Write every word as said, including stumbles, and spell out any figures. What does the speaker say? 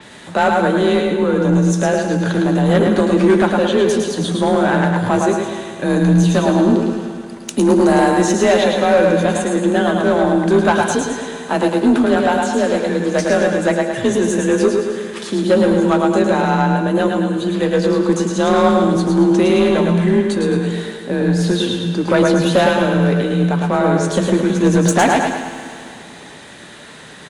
Pas travailler ou dans des espaces de prix matériel, ou dans des lieux partagés aussi qui sont souvent à la croisée de différents mondes. Et donc on a décidé à chaque fois de faire ces webinaires un peu en deux parties, avec une première partie avec des acteurs et des actrices de ces réseaux qui viennent vous raconter bah, la manière dont vivent les réseaux au quotidien, où ils sont montés, leur but, euh, ce de quoi ils sont fiers euh, et parfois euh, ce qui a fait le plus des obstacles.